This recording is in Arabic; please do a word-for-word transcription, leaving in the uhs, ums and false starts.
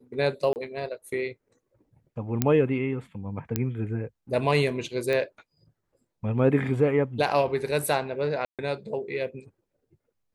البناء الضوئي مالك في ايه؟ طب والميه دي ايه يا اسطى؟ ما محتاجين غذاء. ده ميه مش غذاء. ما الميه دي غذاء يا ابني. لا هو بيتغذى على النبات، على البناء الضوئي يا ابني.